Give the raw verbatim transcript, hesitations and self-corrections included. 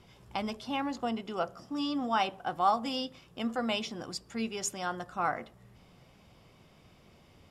And the camera is going to do a clean wipe of all the information that was previously on the card.